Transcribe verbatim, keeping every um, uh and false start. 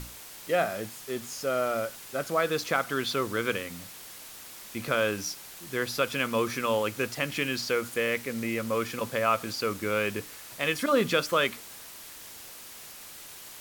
Yeah, it's it's uh, that's why this chapter is so riveting, because there's such an emotional, like the tension is so thick and the emotional payoff is so good, and it's really just like